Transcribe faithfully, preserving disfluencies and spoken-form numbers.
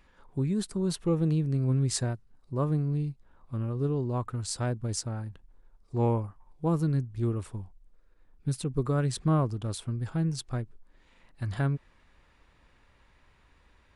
We used to whisper of an evening when we sat, lovingly, on our little locker side by side. Lord, wasn't it beautiful? Mister Bugatti smiled at us from behind his pipe, and Ham